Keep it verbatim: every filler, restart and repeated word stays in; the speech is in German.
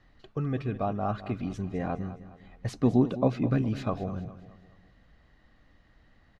unmittelbar nachgewiesen werden, es beruht auf Überlieferungen.